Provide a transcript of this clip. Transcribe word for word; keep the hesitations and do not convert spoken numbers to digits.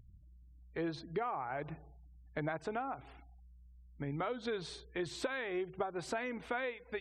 is God, and that's enough. I mean, Moses is saved by the same faith that